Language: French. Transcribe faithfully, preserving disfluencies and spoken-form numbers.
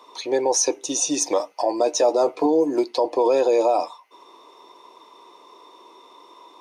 Même en scepticisme en matière d'impôts, le temporaire est rare.